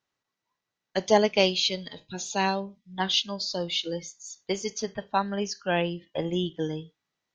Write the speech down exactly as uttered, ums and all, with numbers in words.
A delegation of Passau National Socialists visited the family's grave illegally.